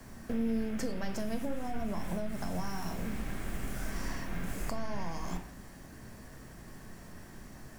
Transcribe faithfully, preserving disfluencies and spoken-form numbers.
ถึงมันจะไม่พูดว่าสมองเลิกแต่ว่าก็